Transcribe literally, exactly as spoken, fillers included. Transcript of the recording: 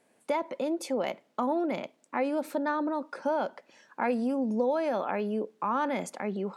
Step into it. Own it. Are you a phenomenal cook? Are you loyal? Are you honest? Are you